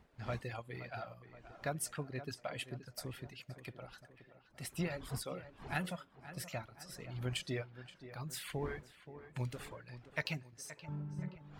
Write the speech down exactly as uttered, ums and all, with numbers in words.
Heute habe ich ein ganz konkretes Beispiel dazu für dich mitgebracht, das dir helfen soll, einfach das klarer zu sehen. Ich wünsche dir ganz voll wundervolle Erkenntnis.